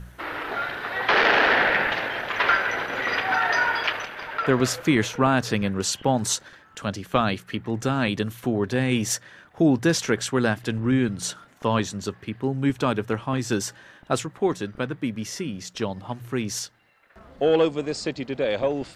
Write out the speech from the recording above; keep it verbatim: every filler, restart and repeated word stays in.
There was fierce rioting in response. twenty-five people died in four days. Whole districts were left in ruins. Thousands of people moved out of their houses, as reported by the B B C's John Humphreys. All over this city today, whole